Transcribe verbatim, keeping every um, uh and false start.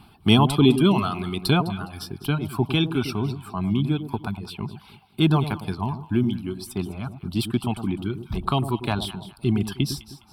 Mais entre les deux, on a un émetteur, on a un récepteur, il faut quelque chose, il faut un milieu de propagation. Et dans le cas présent, le milieu, c'est l'air. Nous discutons tous les deux, les cordes vocales sont émettrices,